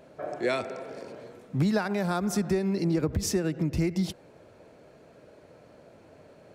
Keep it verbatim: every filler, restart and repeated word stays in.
Ja. Wie lange haben Sie denn in Ihrer bisherigen Tätigkeit